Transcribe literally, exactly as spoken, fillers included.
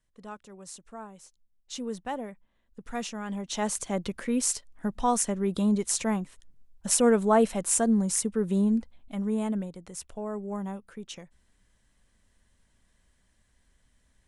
The doctor was surprised. She was better. The pressure on her chest had decreased, her pulse had regained its strength. A sort of life had suddenly supervened and reanimated this poor, worn-out creature.